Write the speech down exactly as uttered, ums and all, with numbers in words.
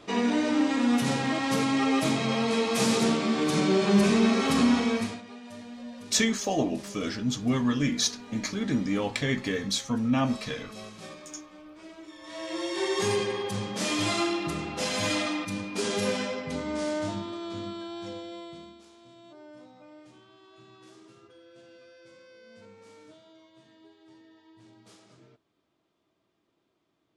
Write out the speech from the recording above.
Two follow-up versions were released, including the arcade games from Namco.